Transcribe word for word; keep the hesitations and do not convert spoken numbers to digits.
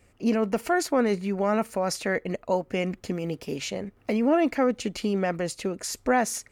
You know, the first one is you want to foster an open communication, and you want to encourage your team members to express